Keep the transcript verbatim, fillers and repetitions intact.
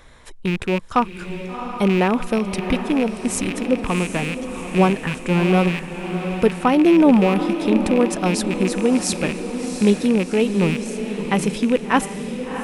into a cock, and now fell to picking up the seeds of the pomegranate, one after another. But finding no more, he came towards us with his wings spread, making a great noise, as if he would ask